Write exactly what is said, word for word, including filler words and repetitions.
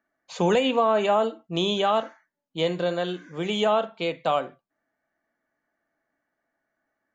சுளைவாயால் நீயார் என்றனள் விளியார் கேட்டாள்.